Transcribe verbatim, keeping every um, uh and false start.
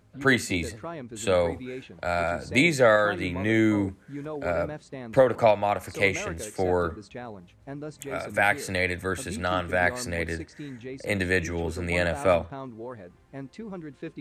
preseason. So uh, these are the new uh, protocol modifications for uh, vaccinated versus non-vaccinated individuals in the N F L.